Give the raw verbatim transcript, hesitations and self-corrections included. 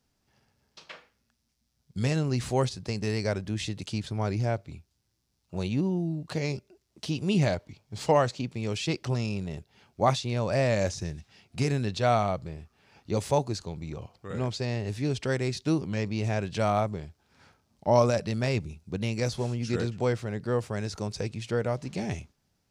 mentally forced to think that they got to do shit to keep somebody happy. When you can't keep me happy, as far as keeping your shit clean and washing your ass and getting a job, and your focus gonna be off. Right. You know what I'm saying? If you're a straight A student, maybe you had a job and all that, then maybe. But then guess what? When you Stretch. get this boyfriend or girlfriend, it's gonna take you straight out the game.